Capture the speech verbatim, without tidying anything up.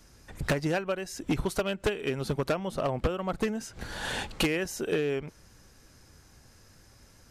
calle Álvarez, y justamente eh, nos encontramos a don Pedro Martínez, que es... Eh,